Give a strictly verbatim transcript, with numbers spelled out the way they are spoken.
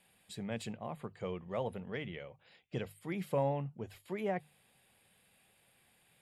who mention offer code Relevant Radio get a free phone with free act.